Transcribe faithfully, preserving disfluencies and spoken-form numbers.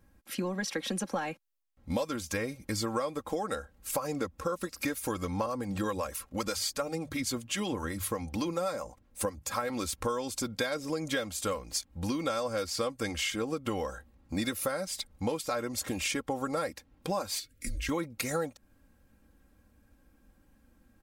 Fuel restrictions apply. Mother's Day is around the corner. Find the perfect gift for the mom in your life with a stunning piece of jewelry from Blue Nile. From timeless pearls to dazzling gemstones, Blue Nile has something she'll adore. Need it fast? Most items can ship overnight. Plus, enjoy guaranteed